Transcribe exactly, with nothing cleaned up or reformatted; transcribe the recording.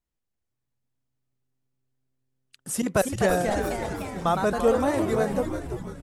Sì, perché, ma perché ormai è diventato